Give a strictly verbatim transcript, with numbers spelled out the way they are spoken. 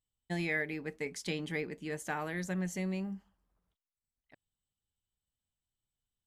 familiarity with the exchange rate with U S dollars, I'm assuming.